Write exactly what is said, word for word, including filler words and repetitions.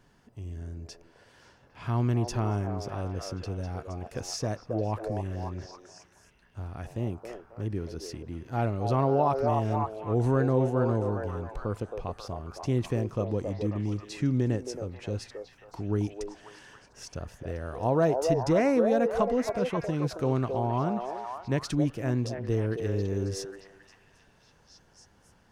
And how many times I listened to that on a cassette Walkman, uh, I think. Maybe it was a C D. I don't know. It was on a Walkman over and over and over again. Perfect pop songs. Teenage Fan Club, What You Do to Me. Two minutes of just great stuff there. All right. Today, we got a couple of special things going on. Next weekend, there is